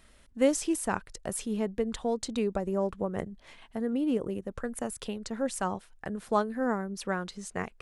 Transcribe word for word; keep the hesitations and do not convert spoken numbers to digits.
This he sucked as he had been told to do by the old woman, and immediately the princess came to herself and flung her arms round his neck.